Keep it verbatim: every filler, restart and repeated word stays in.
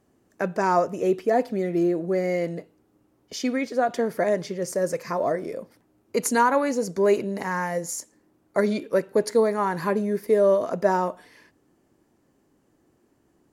about the A P I community when she reaches out to her friend. She just says, like, how are you? It's not always as blatant as, are you, like, what's going on? How do you feel about